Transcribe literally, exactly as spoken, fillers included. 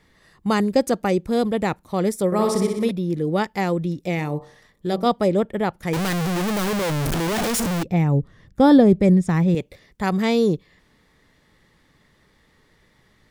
มันก็จะไปเพิ่มระดับคอเลสเตอรอลชนิดไม่ดีหรือว่า แอล ดี แอล แล้วก็ไปลดระดับไขมันดีให้น้อยลงหรือว่า เอช ดี แอล ก็เลยเป็นสาเหตุทำให้